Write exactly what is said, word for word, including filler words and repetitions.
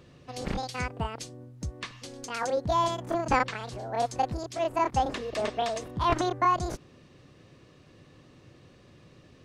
anything on them. Now we get into the microwave, the keepers of the heater rays. Everybody